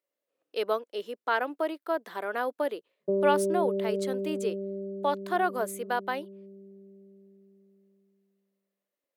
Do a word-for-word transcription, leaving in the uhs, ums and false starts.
ଏବଂ ଏହି ପାରମ୍ପରିକ ଧାରଣା ଉପରେ ପ୍ରଶ୍ନ ଉଠାଇଛନ୍ତି ଯେ ପଥର ଘଷିବା ପାଇଁ